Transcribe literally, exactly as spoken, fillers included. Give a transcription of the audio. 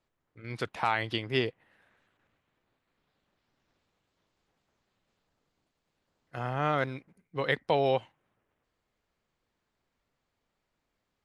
อืมสุดทางจริงๆพี่อ่าเป็น World Expo